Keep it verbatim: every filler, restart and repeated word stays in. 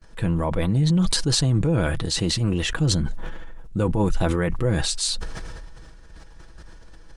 American robin is not the same bird as his English cousin, though both have red breasts.